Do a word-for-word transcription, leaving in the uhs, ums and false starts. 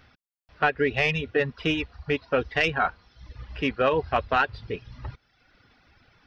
Hadrihani bintiv mitzvoteha, kivo habatzti.